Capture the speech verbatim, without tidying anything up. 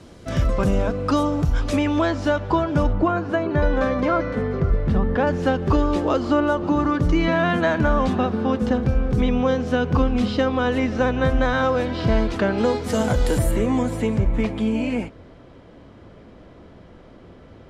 Pone yako mimweza kondo kwanza inanganyota toka zako wazo la kurudiana naomba futa mimweza konishamalizana nawe shaika nukta hata simu sinipigie